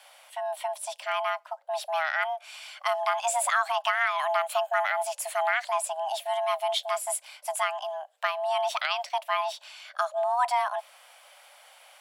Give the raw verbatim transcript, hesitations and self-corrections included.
fünfundfünfzig, keiner guckt mich mehr an, ähm, dann ist es auch egal und dann fängt man an, sich zu vernachlässigen. Ich würde mir wünschen, dass es sozusagen in, bei mir nicht eintritt, weil ich auch Mode und